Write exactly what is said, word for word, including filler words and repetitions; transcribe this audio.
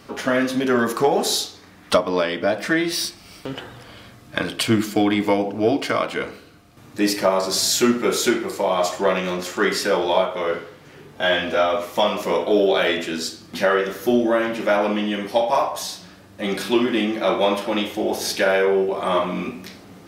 Transmitter, of course, double A batteries, and a two forty volt wall charger. These cars are super, super fast running on three cell LiPo and uh, fun for all ages. Carry the full range of aluminium hop-ups, including a one twenty-fourth scale um,